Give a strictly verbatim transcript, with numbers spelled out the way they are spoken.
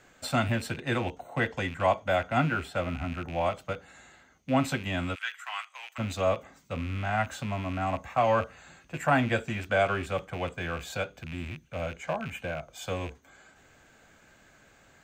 sun hits it, it'll quickly drop back under seven hundred watts. But once again, the Victron opens up the maximum amount of power to try and get these batteries up to what they are set to be uh, charged at. So